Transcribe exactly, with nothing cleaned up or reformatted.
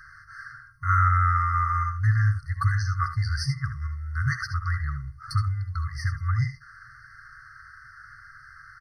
mais tu connais ce marquis aussi, mon annexe, maintenant il est en seconde au lycée Romani.